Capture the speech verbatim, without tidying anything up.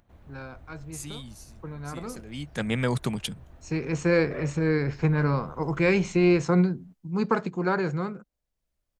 ¿La has visto? Sí, sí, Con sí, se Leonardo. la vi, también me gustó mucho. Sí, ese, ese género. Ok, sí, son muy particulares, ¿no?